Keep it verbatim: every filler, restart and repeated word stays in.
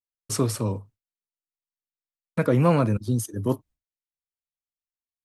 そうそう。なんか今までの人生でぼ